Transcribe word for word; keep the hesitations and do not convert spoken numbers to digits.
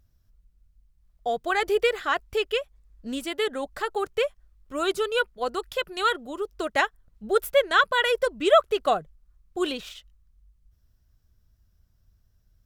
অপরাধীদের হাত থেকে নিজেদের রক্ষা করতে প্রয়োজনীয় পদক্ষেপ নেওয়ার গুরুত্বটা বুঝতে না পারাই তো বিরক্তিকর। পুলিশ